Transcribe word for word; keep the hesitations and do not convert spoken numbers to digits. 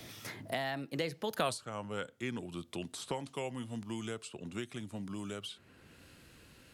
Um, in deze podcast gaan we in op de totstandkoming van Blue Labs, de ontwikkeling van Blue Labs.